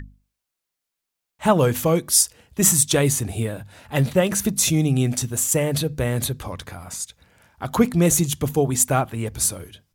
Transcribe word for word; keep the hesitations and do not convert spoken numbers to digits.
Hello folks, this is Jason here, and thanks for tuning in to the Santa Banter podcast. A quick message before we start the episode.